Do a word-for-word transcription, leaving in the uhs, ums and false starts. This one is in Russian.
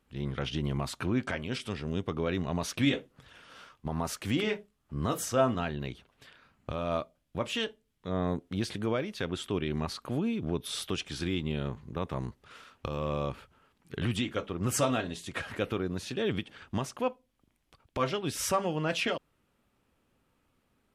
день рождения Москвы, конечно же, мы поговорим о Москве. О Москве национальной. Вообще, если говорить об истории Москвы, вот с точки зрения, да, там, людей, которые, национальности, которые населяли, ведь Москва, пожалуй, с самого начала